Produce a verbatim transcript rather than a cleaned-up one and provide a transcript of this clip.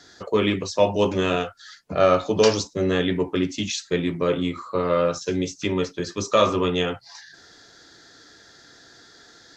какое-либо свободное э, художественное, либо политическое, либо их э, совместимость, то есть высказывание